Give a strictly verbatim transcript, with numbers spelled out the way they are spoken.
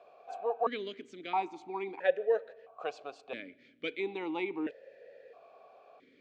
We're, we're going to look at some guys this morning that had to work Christmas Day, but in their labor,